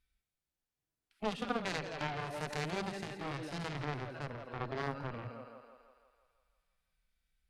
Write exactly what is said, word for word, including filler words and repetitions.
No, yo creo que se cayó de ese tema, sí, no lo corre, pero creo que corre.